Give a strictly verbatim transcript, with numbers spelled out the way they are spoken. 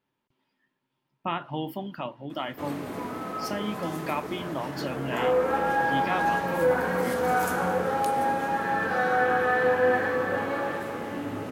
八號風球好大風，西貢甲邊朗上里，而家橫風橫雨。